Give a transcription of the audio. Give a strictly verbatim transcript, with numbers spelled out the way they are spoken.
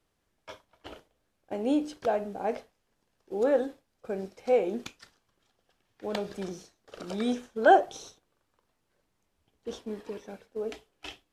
And each blind bag will contain one of these leaflets. Just move this out of the way.